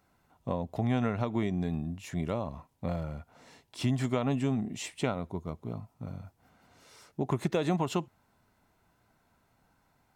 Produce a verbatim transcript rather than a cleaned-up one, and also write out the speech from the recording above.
어, 공연을 하고 있는 중이라 예, 긴 휴가는 좀 쉽지 않을 것 같고요. 예. 뭐 그렇게 따지면 벌써